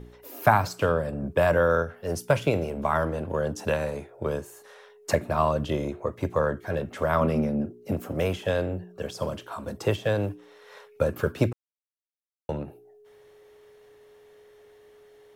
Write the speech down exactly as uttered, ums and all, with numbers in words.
faster and better, and especially in the environment we're in today with technology, where people are kind of drowning in information. There's so much competition. But for people